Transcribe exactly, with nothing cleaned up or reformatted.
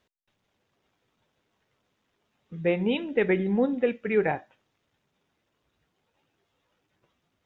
Venim de Bellmunt del Priorat.